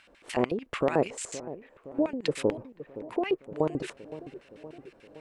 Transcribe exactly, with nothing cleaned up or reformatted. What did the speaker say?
Fanny Price. Wonderful. Quite wonderful.